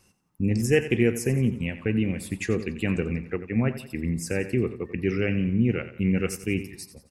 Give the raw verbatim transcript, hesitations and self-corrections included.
Нельзя переоценить необходимость учета гендерной проблематики в инициативах по поддержанию мира и миростроительства.